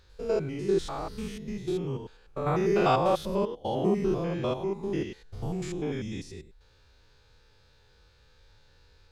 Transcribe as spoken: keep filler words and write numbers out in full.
নিজের স্বার্থসিদ্ধির জন্য প্রাণীদের আবাসস্থল অবৈধভাবে দখল করে ধ্বংস করে দিয়েছে।